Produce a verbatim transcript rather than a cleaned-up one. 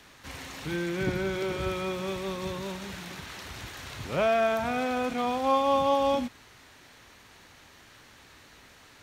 Fill that